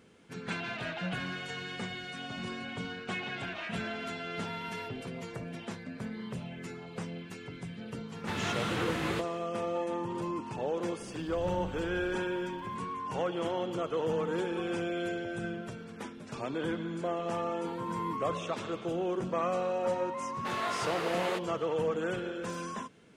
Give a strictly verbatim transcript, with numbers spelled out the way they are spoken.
سیاه پایان نداره، تن من در شهر غربت سامان نداره.